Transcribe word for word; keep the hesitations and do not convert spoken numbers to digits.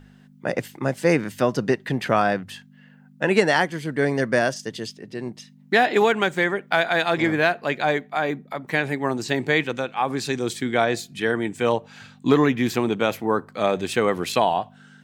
my my fave. It felt a bit contrived, and again, the actors were doing their best. It just it didn't. Yeah, it wasn't my favorite. I, I I'll give yeah. you that. Like I I I kind of think we're on the same page. I thought obviously those two guys, Jeremy and Phil, literally do some of the best work uh, the show ever saw.